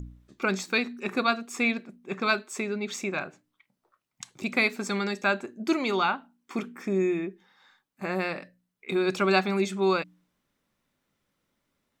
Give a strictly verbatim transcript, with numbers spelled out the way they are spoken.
Pronto, isto foi acabado de sair, acabado de sair da universidade. Fiquei a fazer uma noitada, dormi lá, porque uh, eu, eu trabalhava em Lisboa.